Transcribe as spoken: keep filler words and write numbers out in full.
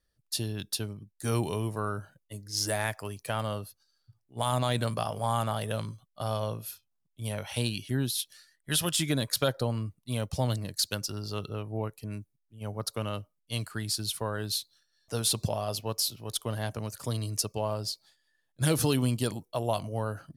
to to go over exactly kind of line item by line item of, you know, hey, here's here's what you can expect on, you know, plumbing expenses of, of what can, you know, what's going to increase as far as those supplies, what's what's going to happen with cleaning supplies. And hopefully we can get a lot more